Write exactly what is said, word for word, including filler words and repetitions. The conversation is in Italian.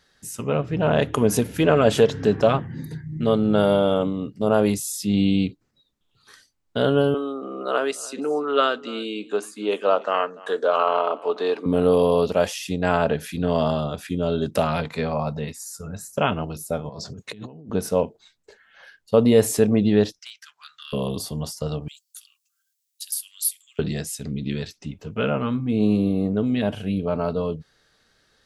Però fino a- è come se fino a una certa età non, ehm, non avessi, non, non avessi nulla di così eclatante da potermelo trascinare fino a- fino all'età che ho adesso. È strano questa cosa, perché comunque so, so di essermi divertito quando sono stato piccolo. Cioè, sono sicuro di essermi divertito, però non mi, non mi arrivano ad oggi.